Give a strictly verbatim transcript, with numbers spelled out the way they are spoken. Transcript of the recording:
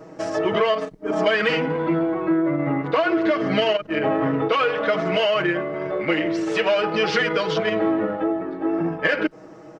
Угроз без войны. Только в море, только в море мы сегодня жить должны. Это